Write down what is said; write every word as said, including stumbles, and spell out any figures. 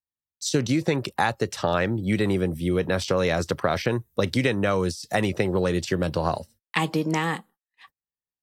So do you think at the time you didn't even view it necessarily as depression? Like you didn't know it was anything related to your mental health? I did not.